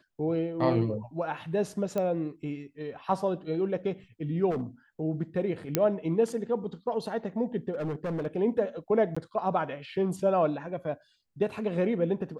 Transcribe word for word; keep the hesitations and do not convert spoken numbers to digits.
و- و- ايوه. واحداث مثلا إيه إيه حصلت، يقول لك ايه اليوم وبالتاريخ، اللي هو الناس اللي كانت بتقراه ساعتها ممكن تبقى مهتمه، لكن انت كونك بتقراها بعد عشرين سنه ولا حاجه، فديت حاجه غريبه اللي انت تبقى